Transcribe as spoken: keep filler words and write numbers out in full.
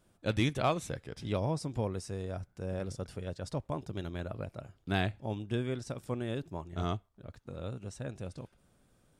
Ja, det är inte alls säkert. Jag har som policy att, eller strategi att jag stoppar inte mina medarbetare. Nej. Om du vill få nya utmaningar, uh-huh. då, då säger inte jag stopp.